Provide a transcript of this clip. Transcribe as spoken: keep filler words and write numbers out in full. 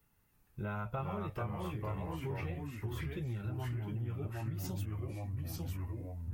La parole est à Monsieur Paul Bourget, pour soutenir l'amendement numéro huit cent zéro.